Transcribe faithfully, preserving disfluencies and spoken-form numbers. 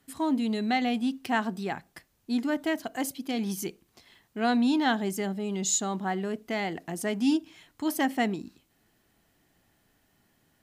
souffrant d'une maladie cardiaque. Il doit être hospitalisé. Ramin a réservé une chambre à l'hôtel Azadi pour sa famille.